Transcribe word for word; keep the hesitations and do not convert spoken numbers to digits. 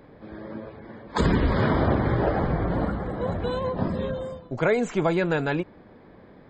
Украинский военный аналитик